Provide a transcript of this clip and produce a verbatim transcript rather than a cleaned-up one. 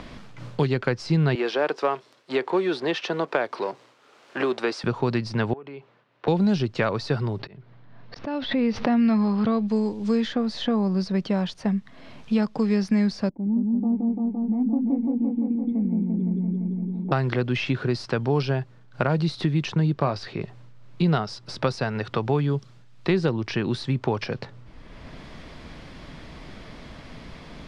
О, яка цінна є жертва, якою знищено пекло. Люд весь виходить з неволі, повне життя осягнути. Вставши із темного гробу, вийшов з Шеолу звитяжцем, як ув'язнив сатану. Стань для душі, Христе Боже, радістю вічної Пасхи, і нас, спасенних Тобою, Ти залучи у свій почет.